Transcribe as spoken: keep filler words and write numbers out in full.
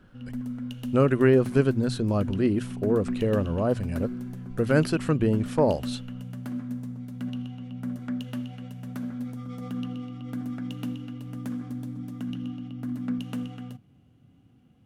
No degree of vividness in my belief, or of care in arriving at it, prevents it from being false.